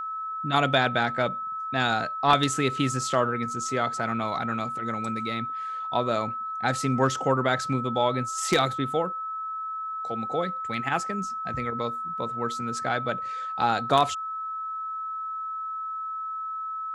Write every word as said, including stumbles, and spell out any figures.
not a bad backup. Uh, obviously, if he's the starter against the Seahawks, I don't know. I don't know if they're going to win the game. Although I've seen worse quarterbacks move the ball against the Seahawks before. Colt McCoy, Dwayne Haskins, I think are both both worse than this guy. But uh, Goff